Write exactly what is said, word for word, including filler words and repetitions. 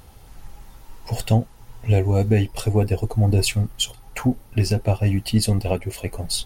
Pourtant, la loi Abeille prévoit des recommandations sur tous les appareils utilisant des radiofréquences.